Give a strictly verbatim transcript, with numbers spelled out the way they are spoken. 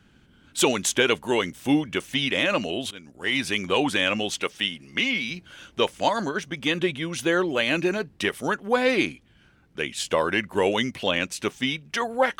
So instead of growing food to feed animals and raising those animals to feed me, the farmers began to use their land in a different way. They started growing plants to feed directly